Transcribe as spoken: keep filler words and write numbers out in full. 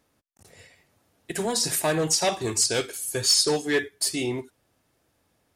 It was the final championship the Soviet team